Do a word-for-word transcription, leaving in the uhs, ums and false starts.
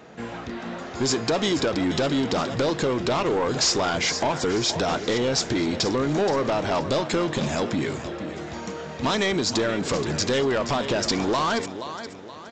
Visit w w w dot belco dot org slash authors dot A S P to learn more about how Belco can help you. My name is Darren Fote, and today we are podcasting live